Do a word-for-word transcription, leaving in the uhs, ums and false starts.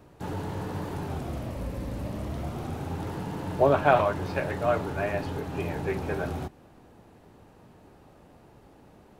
Wonder how I just hit a guy with an A S fifteen and didn't kill him.